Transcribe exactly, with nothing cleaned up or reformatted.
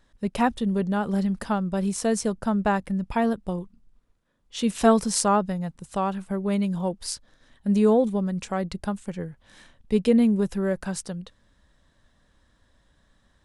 The captain would not let him come, but he says he'll come back in the pilot boat." She fell to sobbing at the thought of her waning hopes, and the old woman tried to comfort her, beginning with her accustomed